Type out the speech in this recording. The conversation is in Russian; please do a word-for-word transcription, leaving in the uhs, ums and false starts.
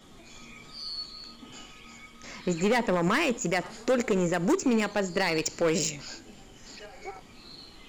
С девятого мая тебя только не забудь меня поздравить позже.